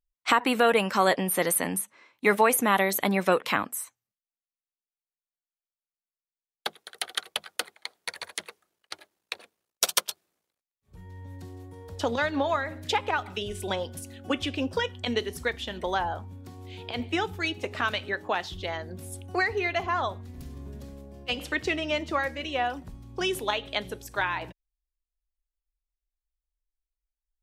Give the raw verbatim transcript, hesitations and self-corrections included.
Happy voting, Colleton citizens. Your voice matters and your vote counts. To learn more, check out these links, which you can click in the description below. And feel free to comment your questions. We're here to help. Thanks for tuning in to our video. Please like and subscribe.